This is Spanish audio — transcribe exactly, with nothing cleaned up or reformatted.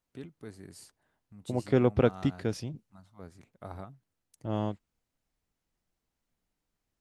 piel, pues es Como que lo muchísimo más, practica, ¿sí? más fácil. Ajá. Ah,